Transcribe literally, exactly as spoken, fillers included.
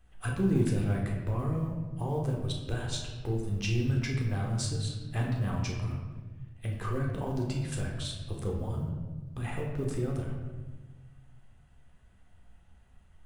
I believe that I can borrow all that was best both in geometric analysis and in algebra, and correct all the defects of the one by help of the other.